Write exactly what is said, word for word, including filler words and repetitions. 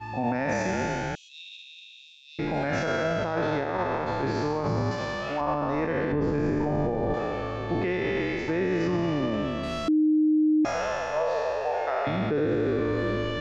Mẹ mẹ tagliare uma maneira de você compor, porque fez um